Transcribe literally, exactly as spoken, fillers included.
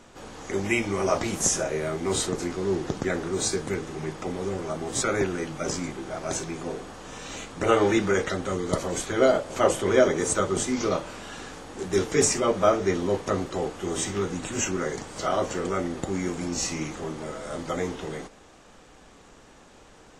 è un inno alla pizza e al nostro tricolore, bianco, rosso e verde, come il pomodoro, la mozzarella e il basilico, la basilicola. Il brano libero è cantato da Fausto Leale, che è stato sigla del Festival Bar dell'ottantotto, sigla di chiusura, che tra l'altro è l'anno in cui io vinsi con Andamento Lento.